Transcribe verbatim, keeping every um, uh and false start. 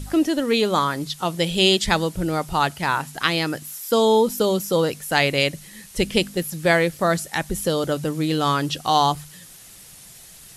Welcome to the relaunch of the Hey Travelpreneur podcast. I am so, so, so excited to kick this very first episode of the relaunch off